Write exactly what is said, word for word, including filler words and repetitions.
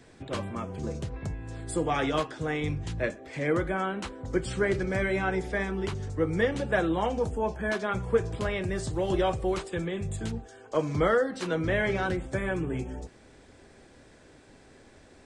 off my plate. So while y'all claim that Paragon betrayed the Mariani family, remember that long before Paragon quit playing this role y'all forced him into, emerged in the Mariani family